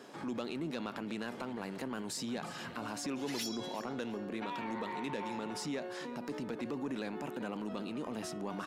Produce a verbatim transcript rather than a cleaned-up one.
Lubang ini gak makan binatang, melainkan manusia. Alhasil gue membunuh orang dan memberi makan lubang ini daging manusia. Tapi tiba-tiba gue dilempar ke dalam lubang ini oleh sebuah